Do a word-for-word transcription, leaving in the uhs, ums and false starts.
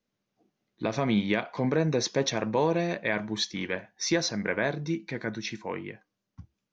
La famiglia comprende specie arboree e arbustive, sia sempreverdi che caducifoglie.